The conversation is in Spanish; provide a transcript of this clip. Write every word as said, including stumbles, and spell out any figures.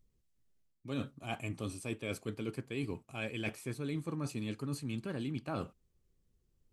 Bueno, ah, entonces ahí te das cuenta de lo que te digo. Ah, el acceso a la información y al conocimiento era limitado.